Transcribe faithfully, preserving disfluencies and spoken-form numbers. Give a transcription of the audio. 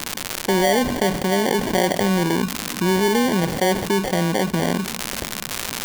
The Rose Festival is held annually, usually on the first weekend of May.